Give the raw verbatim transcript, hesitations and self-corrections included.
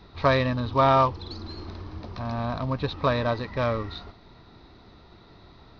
training as well, uh, and we'll just play it as it goes.